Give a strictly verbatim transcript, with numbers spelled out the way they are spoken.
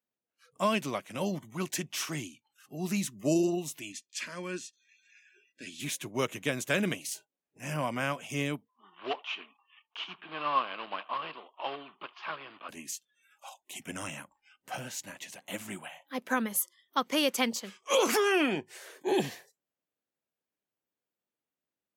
I'd like an old wilted tree. All these walls, these towers, they used to work against enemies. Now I'm out here watching, keeping an eye on all my idle old battalion buddies. Oh, keep an eye out. Purse snatchers are everywhere. I promise. I'll pay attention.